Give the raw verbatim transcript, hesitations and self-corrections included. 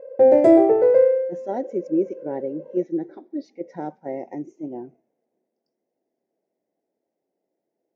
Besides his music writing, he is an accomplished guitar player and singer.